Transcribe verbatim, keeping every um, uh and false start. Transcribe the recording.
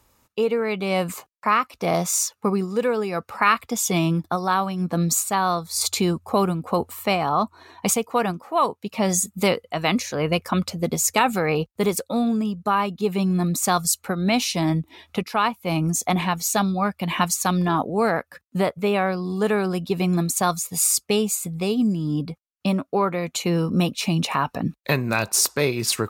iterative practice where we literally are practicing allowing themselves to quote unquote fail. I say quote unquote because eventually they come to the discovery that it's only by giving themselves permission to try things and have some work and have some not work that they are literally giving themselves the space they need in order to make change happen. And that space re-